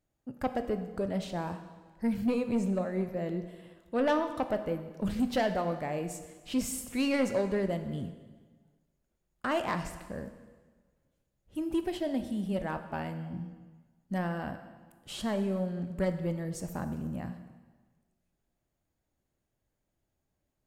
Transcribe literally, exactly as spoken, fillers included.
Kapatid ko na siya. Her name is Loribel. Wala akong kapatid. Only child ako, guys. She's three years older than me. I asked her, hindi ba siya nahihirapan na siya yung breadwinner sa family niya?